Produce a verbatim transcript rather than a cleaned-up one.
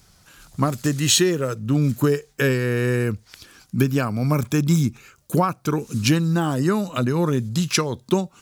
Martedì sera, dunque, eh, vediamo, martedì quattro gennaio alle ore diciotto